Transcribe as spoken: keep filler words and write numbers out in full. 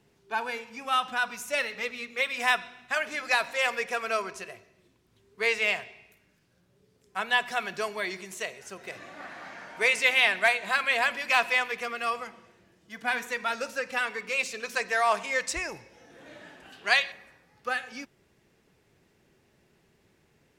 By the way, you all probably said it. Maybe, maybe you have, how many people got family coming over today? Raise your hand. I'm not coming. Don't worry. You can say it. It's okay. Raise your hand, right? How many, how many people got family coming over? You probably say, by the looks of the congregation, it looks like they're all here too. Right? But you